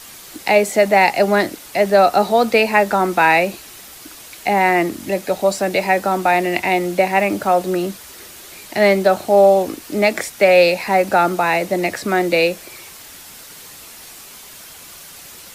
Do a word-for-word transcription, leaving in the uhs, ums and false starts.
I said that it went, the a whole day had gone by, and like the whole Sunday had gone by, and, and they hadn't called me. And then the whole next day had gone by, the next Monday,